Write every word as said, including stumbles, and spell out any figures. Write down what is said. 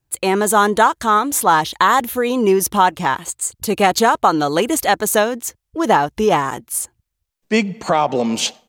It's amazon.com slash ad-free news podcasts to catch up on the latest episodes without the ads. Big problems